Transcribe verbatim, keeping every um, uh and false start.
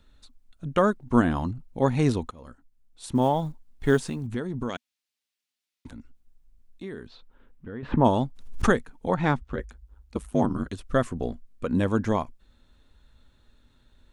a dark brown or hazel color, small, piercing, very bright. Ears, very small, prick or half prick. The former is preferable, but never drop.